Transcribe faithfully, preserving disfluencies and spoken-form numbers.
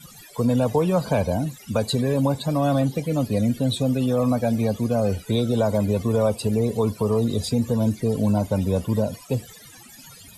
Con el apoyo a Jara, Bachelet demuestra nuevamente que no tiene intención de llevar una candidatura, desde que la candidatura de Bachelet hoy por hoy es simplemente una candidatura test.